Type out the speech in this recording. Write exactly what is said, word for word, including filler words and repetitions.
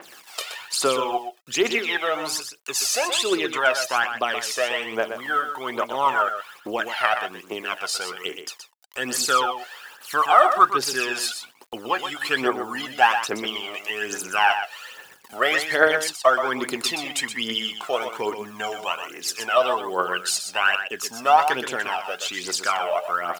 So J J Abrams essentially addressed that by saying that we're going to honor what happened in Episode eight. And so, for our purposes, what you can read that to mean is that Rey's parents are going to continue to be, quote-unquote, nobodies. In other words, that it's not going to turn out that she's a Skywalker after